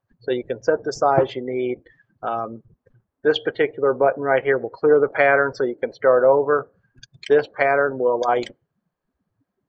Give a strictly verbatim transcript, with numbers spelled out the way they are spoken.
So you can set the size you need. Um, this particular button right here will clear the pattern so you can start over. This pattern will allow you